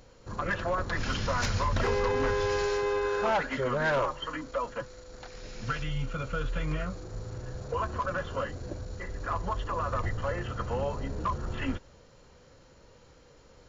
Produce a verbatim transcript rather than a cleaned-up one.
On this white picture sign as well, your government. Fucking hell. Absolute belter. Ready for the first thing now? Well, let's put it this way. I've watched a lad how he plays with the ball. Nothing seems